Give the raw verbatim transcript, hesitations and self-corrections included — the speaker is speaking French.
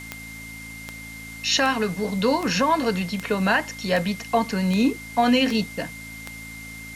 Charles Bourdeau, gendre du diplomate qui habite Antony, en hérite.